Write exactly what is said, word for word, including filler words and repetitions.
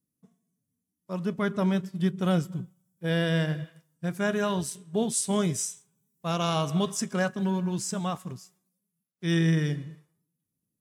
para o Departamento de Trânsito. É, refere aos bolsões para as motocicletas nos no semáforos. E